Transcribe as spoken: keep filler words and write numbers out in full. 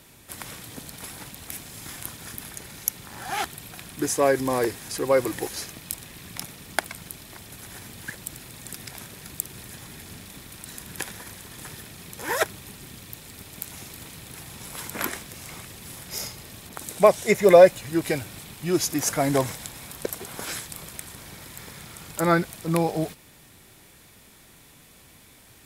beside my survival box. But if you like, you can use this kind of, and I know